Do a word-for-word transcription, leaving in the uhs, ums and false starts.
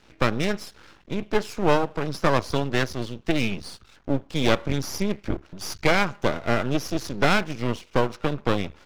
equipamentos e pessoal para a instalação dessas U T Is, o que, a princípio, descarta a necessidade de um hospital de campanha.